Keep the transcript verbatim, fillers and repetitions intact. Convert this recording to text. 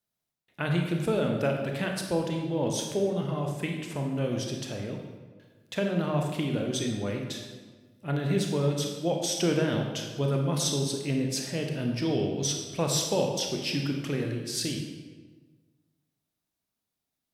And he confirmed that the cat's body was four and a half feet from nose to tail, ten and a half kilos in weight, and in his words, what stood out were the muscles in its head and jaws, plus spots which you could clearly see.